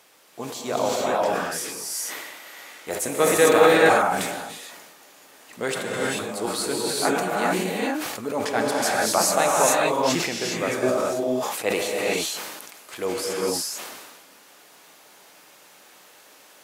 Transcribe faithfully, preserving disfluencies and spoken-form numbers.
Und hier auch weiter. Jetzt sind wir wieder da. Ich möchte den Subsynth aktivieren, damit noch ein kleines bisschen ein Bass reinkommt. Schieb hier ein bisschen was hoch, hoch, fertig, fertig. Close, close.